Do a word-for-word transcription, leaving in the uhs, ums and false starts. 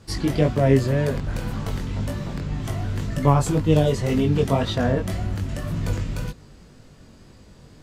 इसकी क्या प्राइस है? बासमती राइस है नहीं इनके पास शायद।